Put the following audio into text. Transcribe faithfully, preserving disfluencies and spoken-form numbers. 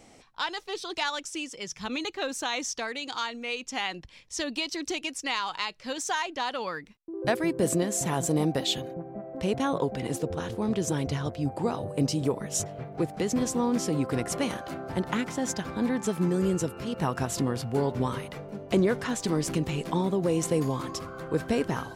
Unofficial Galaxies is coming to COSI starting on May tenth. So get your tickets now at cosi dot org. Every business has an ambition. PayPal Open is the platform designed to help you grow into yours. With business loans so you can expand and access to hundreds of millions of PayPal customers worldwide. And your customers can pay all the ways they want. With PayPal,